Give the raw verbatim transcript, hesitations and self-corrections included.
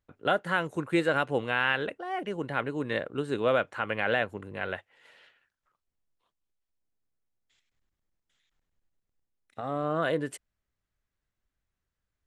แล้วทางคุณคริสอะครับผมงานแรกๆที่คุณทำที่คุณเนี่ยรู้สึกว่าแบบทำเป็นงานแรกของคุณคืองานอะไรอ๋อเอนเตอร์